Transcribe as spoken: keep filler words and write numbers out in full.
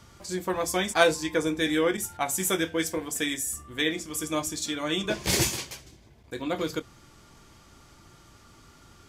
de informações, as dicas anteriores. Assista depois pra vocês verem, se vocês não assistiram ainda. Segunda coisa que eu